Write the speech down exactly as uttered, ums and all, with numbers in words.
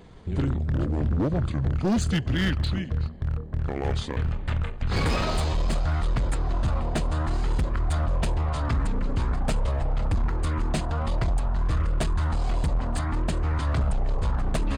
Pusti priču. Talasaj.